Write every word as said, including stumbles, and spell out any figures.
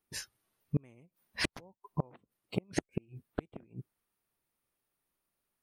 May spoke of chemistry between